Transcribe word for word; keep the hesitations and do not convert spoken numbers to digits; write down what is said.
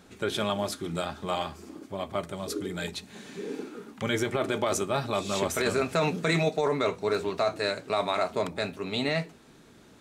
Trecem la mascul, da, la, la partea masculină aici. Un exemplar de bază, da, la dumneavoastră. Și prezentăm primul porumbel cu rezultate la maraton pentru mine.